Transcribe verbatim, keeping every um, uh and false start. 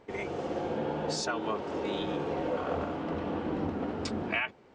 some of the uh,